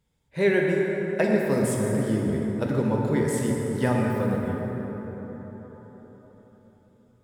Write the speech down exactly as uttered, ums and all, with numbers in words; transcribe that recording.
ꯍꯦ ꯔꯕꯤ, ꯑꯩꯅ ꯐꯜꯁꯤꯡ ꯑꯗꯨ ꯌꯦꯡꯂꯦ ꯑꯗꯨꯒ ꯃꯈꯣꯏ ꯑꯁꯤ ꯌꯥꯝꯅ ꯐꯅ ꯂꯩ꯫